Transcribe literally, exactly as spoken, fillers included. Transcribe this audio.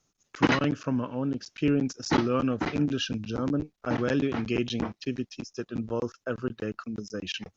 Drawing from my own experience as a learner of English and German, I value engaging activities that involve everyday conversation.